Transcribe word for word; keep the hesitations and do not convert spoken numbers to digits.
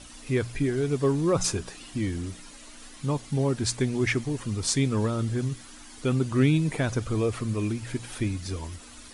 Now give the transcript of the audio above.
He appeared of a russet hue, not more distinguishable from the scene around him than the green caterpillar from the leaf it feeds on.